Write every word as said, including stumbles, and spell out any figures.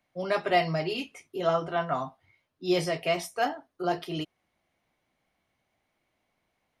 Una pren marit i l'altra no, i és aquesta l'equilibri.